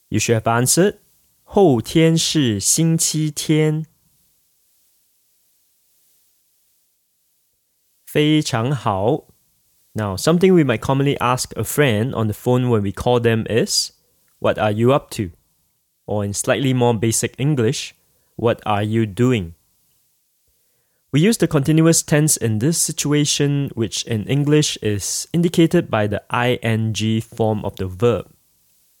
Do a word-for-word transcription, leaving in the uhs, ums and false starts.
You should have answered, 后天是星期天。非常好。Now, something we might commonly ask a friend on the phone when we call them is, what are you up to? Or in slightly more basic English, what are you doing? We use the continuous tense in this situation, which in English is indicated by the ing form of the verb.